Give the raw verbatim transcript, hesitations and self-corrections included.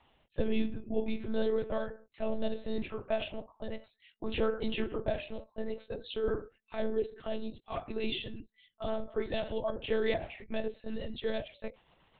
Some of you will be familiar with our telemedicine interprofessional clinics, which are interprofessional clinics that serve high-risk, high-needs populations. Um, for example, our geriatric medicine and geriatric